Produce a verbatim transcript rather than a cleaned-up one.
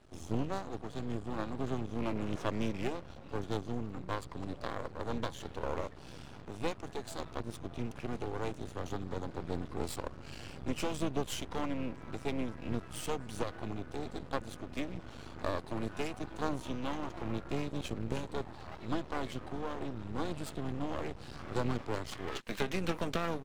zona, o cos'è mia zona? Nu cos'è zona min familie, por dhe dhunë bashkë komunitarë, edhe në bashkë qëtërore. Dhe për të kësaj pa diskutim krimet e urrejtjes vazhdon të bëhen problemi kryesor. Në qoftë se do të shikonim, le të themi, në sobza komunitetit, pa diskutim, uh, komuniteti transgjinor është komuniteti që mbetet më i paraqykuari, më i diskriminuari dhe më i përjashtuar. Në këtë ditë ndërkombëtare